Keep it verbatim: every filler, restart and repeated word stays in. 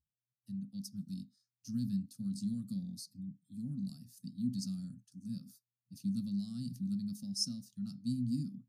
and ultimately driven towards your goals and your life that you desire to live. If you live a lie, if you're living a false self, you're not being you.